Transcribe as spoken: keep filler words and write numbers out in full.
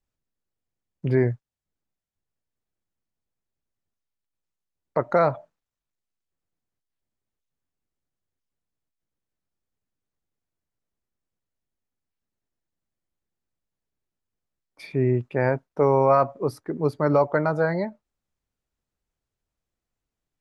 जी। पक्का। ठीक है, तो आप उस उसमें लॉक करना चाहेंगे?